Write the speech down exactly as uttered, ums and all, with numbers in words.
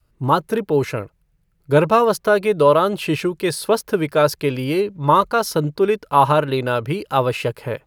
मातृपोषण गर्भावस्था के दौरान शिशु के स्वस्थ विकास के लिए माँ का संतुलित आहार लेना भी आवश्यक है।